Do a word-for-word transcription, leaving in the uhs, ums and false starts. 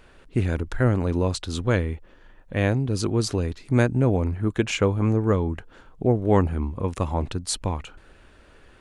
He had apparently lost his way, and as it was late he met no one who could show him the road or warn him of the haunted spot.